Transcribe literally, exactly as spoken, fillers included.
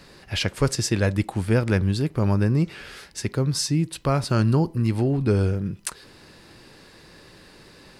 À chaque fois, tu sais, c'est la découverte de la musique. Puis à un moment donné, c'est comme si tu passes à un autre niveau de...